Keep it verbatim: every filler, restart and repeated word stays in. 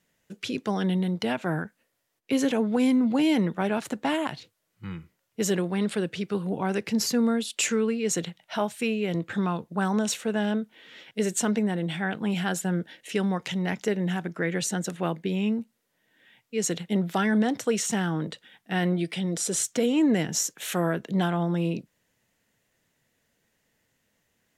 of people in an endeavor, is it a win-win right off the bat? Hmm. Is it a win for the people who are the consumers? Truly, is it healthy and promote wellness for them? Is it something that inherently has them feel more connected and have a greater sense of well-being? Is it environmentally sound? And you can sustain this for not only